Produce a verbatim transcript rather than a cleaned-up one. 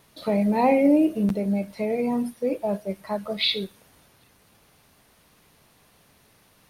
Primarily in the Mediterranean Sea as a cargo ship.